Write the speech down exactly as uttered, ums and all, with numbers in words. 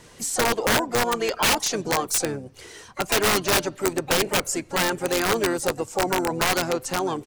sold or go on the auction block soon. A federal judge approved a bankruptcy plan for the owners of the former Ramada Hotel on